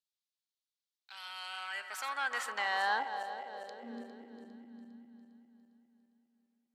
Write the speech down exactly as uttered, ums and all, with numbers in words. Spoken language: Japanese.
ああ、やっぱそうなんですね。